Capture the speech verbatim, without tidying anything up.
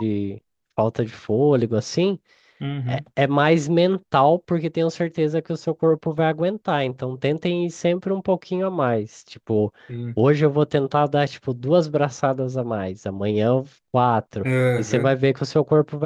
de falta de fôlego, assim, é, Uhum. é mais mental, porque tenho certeza que o seu corpo vai aguentar. Então, tentem ir sempre um pouquinho a mais. Tipo, Sim. hoje eu vou tentar dar, tipo, duas braçadas a mais, amanhã quatro. E você vai Aham. ver que o seu corpo